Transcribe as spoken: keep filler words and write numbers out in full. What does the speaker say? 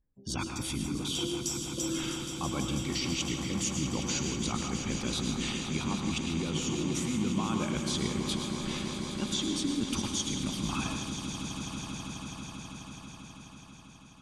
sagte Findus. »Aber die Geschichte kennst du doch schon«, sagte Patterson. »Die habe ich dir ja so viele Male erzählt. Erzähl sie mir trotzdem noch mal.«